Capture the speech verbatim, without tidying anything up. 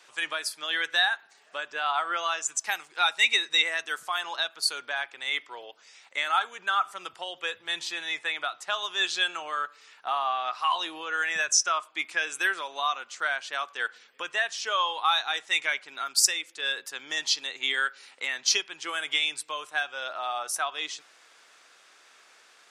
If anybody's familiar with that, but uh, I realized it's kind of, I think it, they had their final episode back in April, and I would not from the pulpit mention anything about television or uh, Hollywood or any of that stuff because there's a lot of trash out there. But that show, I, I think I can, I'm safe to, to mention it here, and Chip and Joanna Gaines both have a, a salvation